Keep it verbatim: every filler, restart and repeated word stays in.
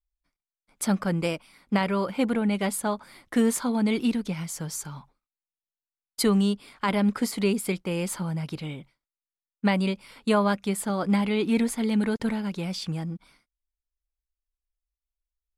청컨대 나로 헤브론에 가서 그 서원을 이루게 하소서. 종이 아람 구술에 있을 때에 서원하기를 만일 여호와께서 나를 예루살렘으로 돌아가게 하시면